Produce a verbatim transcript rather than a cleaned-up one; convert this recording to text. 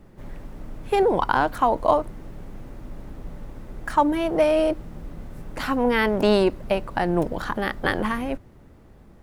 พี่หนูว่าเขาก็เขาไม่ได้ทำงานดีไปกว่าหนูขนาดนั้นถ้าให้